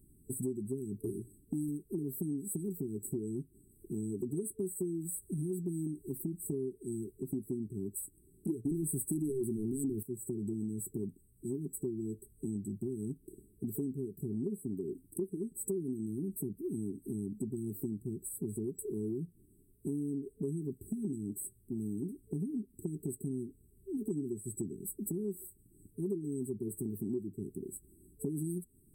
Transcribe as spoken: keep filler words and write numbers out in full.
to do the job here. Uh, you know, some side facts here. Uh, the Ghostbusters has been a feature at a few theme parks. Yeah, Universal Studios in Orlando first started doing this, but I actually work in Dubai, in the theme park called Mission Day. Okay, still running now. It's a uh, uh, Dubai theme park resort area. And they have a Paramount land. The whole park is kind of like a Universal Studios. It's all, all the lands are based on different movie characters. So there's